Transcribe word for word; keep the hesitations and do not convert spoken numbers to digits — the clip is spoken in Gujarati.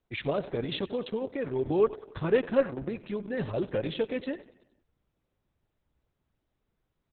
વિશ્વાસ કરી શકો છો કે રોબોટ ખરેખર રૂબિક ક્યુબને હલ કરી શકે છે?